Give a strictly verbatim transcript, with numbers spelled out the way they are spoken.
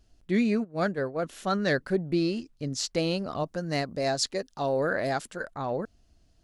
Do you wonder what fun there could be in staying up in that basket hour after hour?